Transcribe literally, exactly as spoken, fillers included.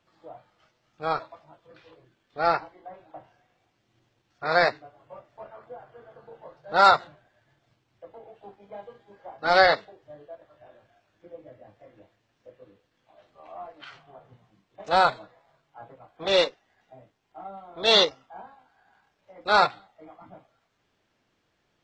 Nah. Nah. Nare. Nah. Nare. Nah. Mi. Mi. Nah.